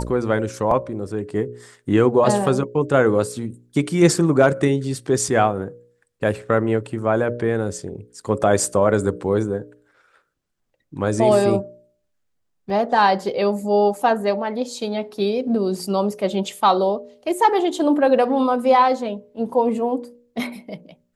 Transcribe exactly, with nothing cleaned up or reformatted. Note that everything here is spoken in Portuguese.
coisas, vai no shopping, não sei o quê. E eu gosto de fazer o contrário, eu gosto de... O que que esse lugar tem de especial, né? Que acho que pra mim é o que vale a pena, assim, se contar histórias depois, né? Mas Pô, enfim, eu, verdade, eu vou fazer uma listinha aqui dos nomes que a gente falou. Quem sabe a gente não programa uma viagem em conjunto?